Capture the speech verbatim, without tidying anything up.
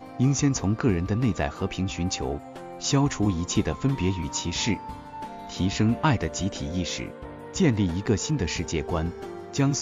应先从个人的内在和平寻求，消除一切的分别与歧视，提升爱的集体意识，建立一个新的世界观，将